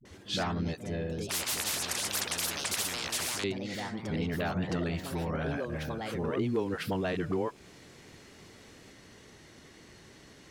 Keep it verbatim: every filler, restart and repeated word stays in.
Samen met... Uh, en inderdaad niet alleen, en inderdaad niet alleen voor, uh, inwoners, van voor inwoners van Leiderdorp.